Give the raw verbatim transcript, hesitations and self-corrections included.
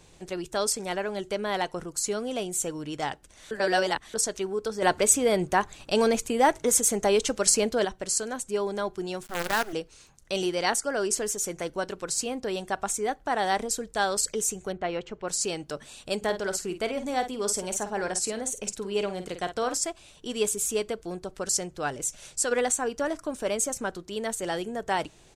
Entrevistados señalaron el tema de la corrupción y la inseguridad. Los atributos de la presidenta, en honestidad el sesenta y ocho por ciento de las personas dio una opinión favorable, en liderazgo lo hizo el sesenta y cuatro por ciento y en capacidad para dar resultados el cincuenta y ocho por ciento. En tanto, los criterios negativos en esas valoraciones estuvieron entre catorce y diecisiete puntos porcentuales. Sobre las habituales conferencias matutinas de la dignataria,